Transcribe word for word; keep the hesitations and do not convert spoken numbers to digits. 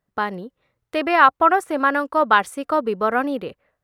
company, ତେବେ ଆପଣ ସେମାନଙ୍କ ବାର୍ଷିକ ବିବରଣୀରେ